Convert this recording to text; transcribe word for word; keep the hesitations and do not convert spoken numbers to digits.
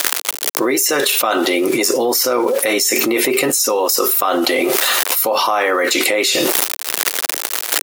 Research funding is also a significant source of funding for higher education.